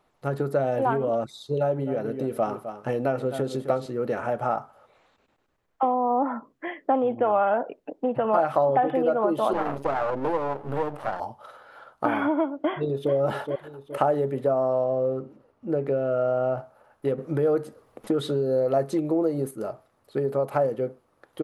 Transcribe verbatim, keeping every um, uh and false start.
他就在离哪？我十来米远的地方。哎，那个时候确实当时有点害怕。哦，那你怎嗯，么？你怎么？还好我当时你怎么就跟他对做的？视了一下，我没有没有跑啊。所以说他也比较那个，也没有就是来进攻的意思，所以说他也就